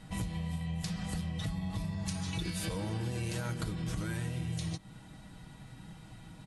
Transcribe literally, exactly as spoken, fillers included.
If only I could pray.